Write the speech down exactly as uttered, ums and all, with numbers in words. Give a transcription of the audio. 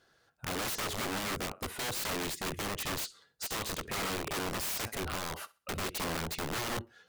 Uh, most of us will know that the first series, The Adventures, started appearing in the second half of eighteen ninety-one,